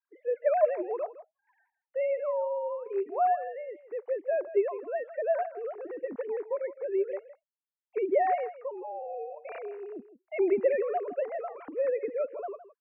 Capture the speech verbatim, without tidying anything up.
se lleva de uno. Pero igual este pesar de otra escalada no se desempeña por calibre, que ya es como en, en literal una montaña no más grande que se otra.